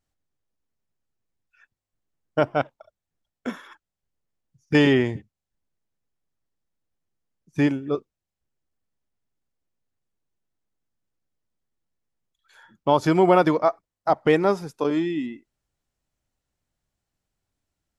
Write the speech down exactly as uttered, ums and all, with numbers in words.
Sí, sí, lo- no, sí es muy buena. Digo, a- apenas estoy,